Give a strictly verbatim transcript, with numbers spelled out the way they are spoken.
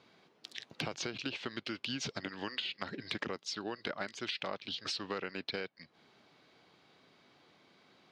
Tatsächlich vermittelt dies einen Wunsch nach Integration der einzelstaatlichen Souveränitäten.